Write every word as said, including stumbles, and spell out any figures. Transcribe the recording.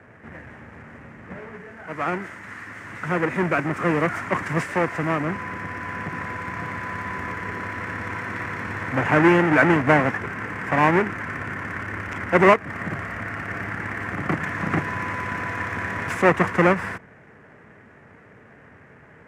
طبعا هذا الحين بعد ما تغيرت اختفى الصوت تماما. حاليا العميل ضاغط فرامل، اضغط الصوت اختلف.